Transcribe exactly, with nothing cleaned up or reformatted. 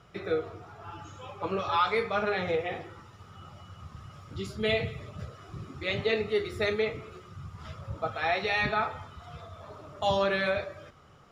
तो हम लोग आगे बढ़ रहे हैं, जिसमें व्यंजन के विषय में बताया जाएगा और